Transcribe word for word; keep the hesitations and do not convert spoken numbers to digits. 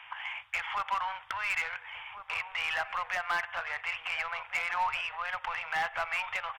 que fue por un Twitter de la propia Marta Beatriz que yo me entero y bueno, pues inmediatamente nos